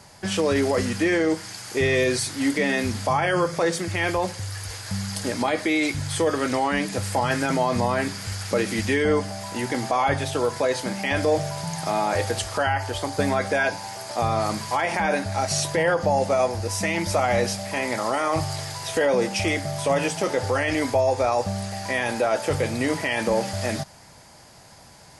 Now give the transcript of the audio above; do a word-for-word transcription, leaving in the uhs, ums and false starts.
Essentially what you do is you can buy a replacement handle. It might be sort of annoying to find them online, but if you do, you can buy just a replacement handle uh, if it's cracked or something like that. Um, I had an, a spare ball valve of the same size hanging around. It's fairly cheap, so I just took a brand new ball valve and uh, took a new handle and